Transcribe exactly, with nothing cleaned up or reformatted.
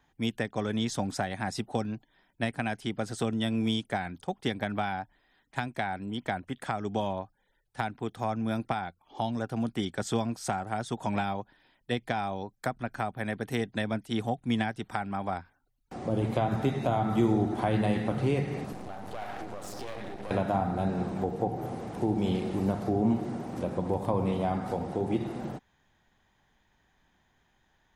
มีแต่กรณีสงสัยห้าสิบคนในขณะที่ประชาชนยังมีการถกเถียงกันว่าทางการมีการปิดข่าวหรือบ่ท่านภูธรเมืองปากห้องรัฐมนตรีกระทรวงสาธารณสุขของลาวได้กล่าวกับนักข่าวภายในประเทศในวันที่หกมีนาคมที่ผ่านมาว่าบริการติดตามอยู่ภายในประเทศแต่ละด้านนั้นบ่พบผู้มีอุณหภูมิและก็บ่เข้าในยามของโควิด